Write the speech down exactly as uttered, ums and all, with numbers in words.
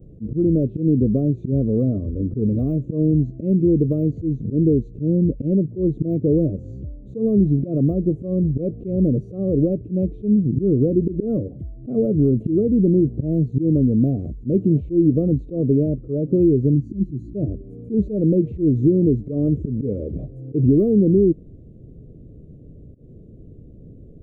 Pretty much any device you have around, including iPhones, Android devices, Windows ten, and of course Mac O S. So long as you've got a microphone, webcam, and a solid web connection, you're ready to go. However, if you're ready to move past Zoom on your Mac, making sure you've uninstalled the app correctly is an essential step. Here's how to make sure Zoom is gone for good. If you're running the new